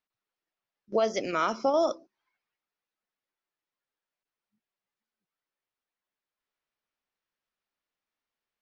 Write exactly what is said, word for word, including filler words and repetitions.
Was it my fault?